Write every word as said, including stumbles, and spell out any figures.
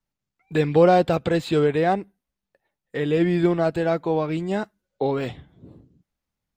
Denbora eta prezio berean, elebidun aterako bagina, hobe.